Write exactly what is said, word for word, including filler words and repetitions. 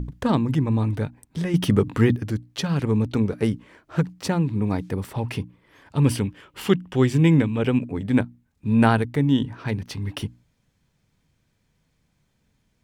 ꯍꯞꯇꯥ ꯑꯃꯒꯤ ꯃꯃꯥꯡꯗ ꯂꯩꯈꯤꯕ ꯕ꯭ꯔꯦꯗ ꯑꯗꯨ ꯆꯥꯔꯕ ꯃꯇꯨꯡꯗ ꯑꯩ ꯍꯛꯆꯥꯡ ꯅꯨꯡꯉꯥꯏꯇꯕ ꯐꯥꯎꯈꯤ ꯑꯃꯁꯨꯡ ꯐꯨꯗ ꯄꯣꯏꯖꯅꯤꯡꯅ ꯃꯔꯝ ꯑꯣꯏꯗꯨꯅ ꯅꯥꯔꯛꯀꯅꯤ ꯍꯥꯏꯅ ꯆꯤꯡꯅꯈꯤ꯫